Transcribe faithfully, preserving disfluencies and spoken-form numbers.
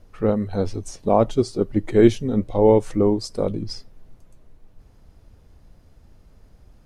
Graham has its largest application in power flow studies.